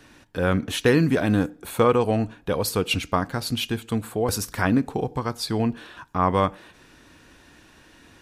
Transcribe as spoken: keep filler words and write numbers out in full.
ähm, stellen wir eine Förderung der Ostdeutschen Sparkassenstiftung vor. Es ist keine Kooperation, aber